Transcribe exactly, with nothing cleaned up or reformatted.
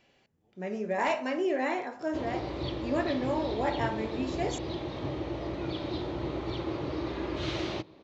Money, right? Money, right? Of course, right? You want to know what are my wishes?